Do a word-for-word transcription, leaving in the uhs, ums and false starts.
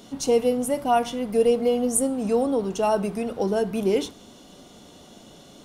Çevrenize karşı görevlerinizin yoğun olacağı bir gün olabilir.